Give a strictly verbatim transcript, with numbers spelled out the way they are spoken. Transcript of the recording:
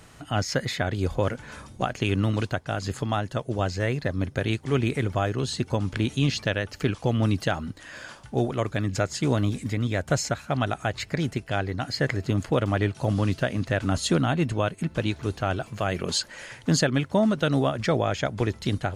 as xahar ieħor waqt li n-numru ta' każi f'Malta huwa żgħir hemm il-periklu li l-virus ikompli jinxteret fil-komunità. U l-Organizzazzjoni Dinjija tas-Saħħa ma laqgħetx kritika li naqset li tinforma lil komunità internazzjonali dwar il-periklu tal-virus. Insellmilkom dan huwa ġewwa bullettin ta'